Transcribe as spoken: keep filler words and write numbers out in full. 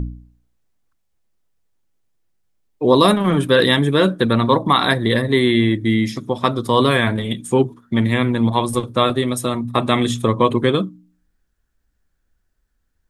والله انا مش ب... يعني مش برتب، انا بروح مع اهلي اهلي بيشوفوا حد طالع يعني فوق من هنا من المحافظه بتاعتي، مثلا حد عامل اشتراكات وكده.